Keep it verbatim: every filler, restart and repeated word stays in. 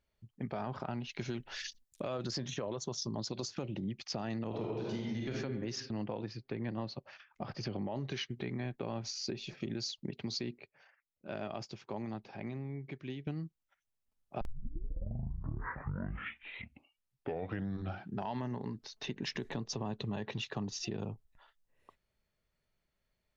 im Bauch eigentlich Gefühl. Äh, das ist natürlich alles, was man so das Verliebtsein oder, oder die Liebe vermissen und all diese Dinge. Also auch diese romantischen Dinge, da ist sicher vieles mit Musik äh, aus der Vergangenheit hängen geblieben. Darin Namen und Titelstücke und so weiter merken. Ich kann es hier